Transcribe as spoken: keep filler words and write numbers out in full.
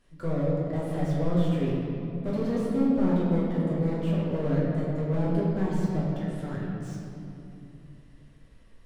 Gold, as has Wall Street, but it is the embodiment of the natural ore that the rugged prospector finds.